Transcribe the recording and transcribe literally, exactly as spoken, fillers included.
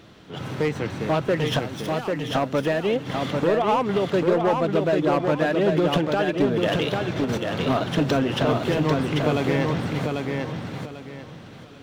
पैंसठ यहाँ पर रह रहे और आम लोग के जो वो मतलब है यहाँ पर रह रहे हैं जो सैंतालीस की में रह रहे हैं, हाँ सैंतालीस साल निकाला गया निकाला गया